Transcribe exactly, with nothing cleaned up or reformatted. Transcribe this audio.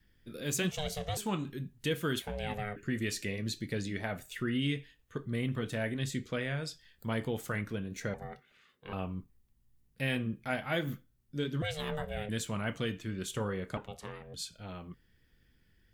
Essentially, so this one differs from the other previous games because you have three pr- main protagonists you play as: Michael, Franklin, and Trevor. Um, and I, I've the, the reason I'm reviewing this one, I played through the story a couple times. Um,